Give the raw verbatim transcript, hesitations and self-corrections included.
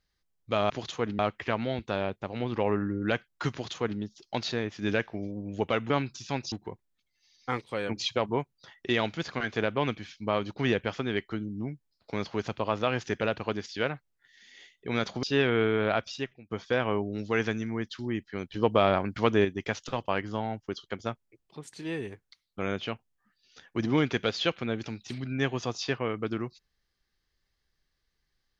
Bah, pour toi, limite. Ah, clairement, t'as, t'as vraiment genre, le, le lac que pour toi, limite, entier. Et c'est des lacs où on voit pas le bout un petit centime, quoi. Donc, Incroyable. super beau. Et en plus, quand on était là-bas, on a pu, bah, du coup, il y a personne, il y avait que nous, qu'on a trouvé ça par hasard et c'était pas la période estivale. Et on a trouvé euh, à pied qu'on peut faire, euh, où on voit les animaux et tout. Et puis, on a pu voir, bah, on a pu voir des, des castors, par exemple, ou des trucs comme ça, Trop stylé. dans la nature. Au début, on n'était pas sûr, puis on a vu ton petit bout de nez ressortir, euh, bah, de l'eau.